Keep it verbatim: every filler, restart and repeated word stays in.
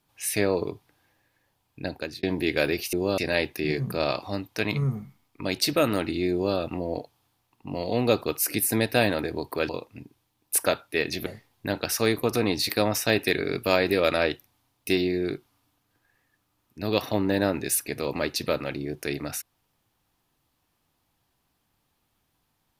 背負うなんか準備ができてはしてないというか、本当に、まあ一番の理由はもう、もう音楽を突き詰めたいので僕は使って自分、なんかそういうことに時間を割いてる場合ではないっていうのが本音なんですけど、まあ一番の理由と言います。